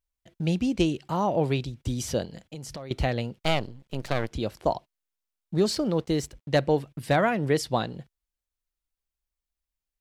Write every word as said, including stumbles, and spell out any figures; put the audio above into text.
maybe they are already decent in storytelling and in clarity of thought. We also noticed that both Vera and Rizwan